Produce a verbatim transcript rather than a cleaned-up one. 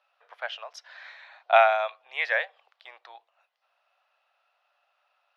professionals নিয়ে যায়, কিন্তু